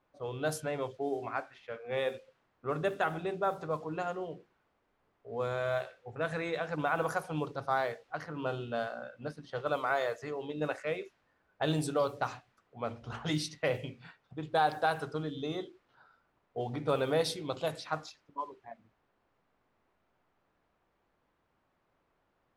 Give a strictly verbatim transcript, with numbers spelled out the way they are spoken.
والناس نايمه فوق ومحدش شغال. الورديه بتاع بالليل بقى بتبقى كلها نوم. و... وفي الاخر ايه، اخر ما انا بخاف من المرتفعات، اخر ما ال... الناس اللي شغاله معايا زهقوا مني انا خايف، قال لي انزل اقعد تحت وما تطلعليش تاني. فضلت قاعد تحت طول الليل، وجيت وانا ماشي ما طلعتش حتى شفت بعض حاجه.